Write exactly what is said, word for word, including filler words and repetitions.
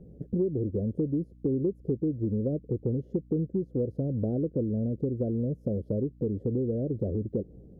हे भुरग्यांचो दीस पयलेच खेपे जिनिवात एकोणीसशे पंचवीस वर्सा बाल कल्याणाचेर जाल्ले संवसारीक परिशदे वेळार जाहीर केलो.